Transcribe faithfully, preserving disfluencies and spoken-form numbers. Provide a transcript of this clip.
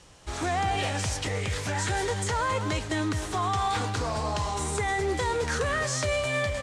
Pray, escape, turn the tide, make them fall.